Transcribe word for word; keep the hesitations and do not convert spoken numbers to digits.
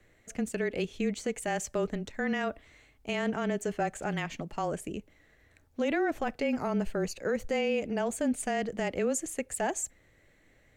It's considered a huge success both in turnout and on its effects on national policy. Later reflecting on the first Earth Day, Nelson said that it was a success.